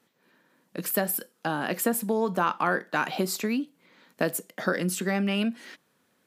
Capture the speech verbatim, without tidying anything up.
Access, uh, accessible dot art dot history. That's her Instagram name.